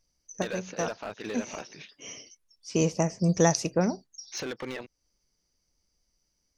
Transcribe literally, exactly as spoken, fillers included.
Era, era fácil, era fácil. Sí, esta es un clásico, ¿no? Se le ponía